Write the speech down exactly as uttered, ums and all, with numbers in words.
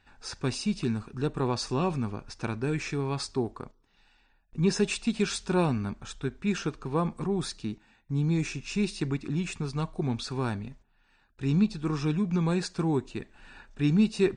спасительных для православного, страдающего Востока. Не сочтите ж странным, что пишет к вам русский, не имеющий чести быть лично знакомым с вами. Примите дружелюбно мои строки, примите